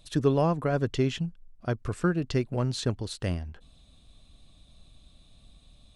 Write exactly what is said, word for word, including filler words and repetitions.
To the law of gravitation, I prefer to take one simple stand.